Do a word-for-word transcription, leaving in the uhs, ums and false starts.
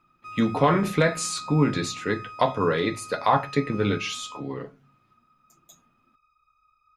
Yukon Flats School District operates the Arctic Village School.